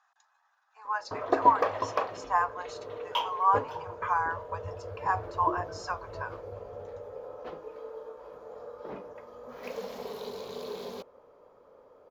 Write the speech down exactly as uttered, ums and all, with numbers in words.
He was victorious and established the Fulani Empire with its capital at Sokoto.